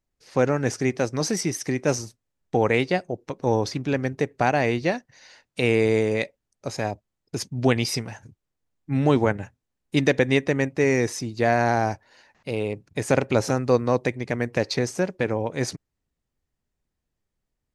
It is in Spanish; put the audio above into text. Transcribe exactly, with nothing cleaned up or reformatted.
fueron escritas, no sé si escritas por ella o, p- o simplemente para ella. eh, o sea, es buenísima, muy buena. Independientemente si ya eh, está reemplazando no técnicamente a Chester, pero es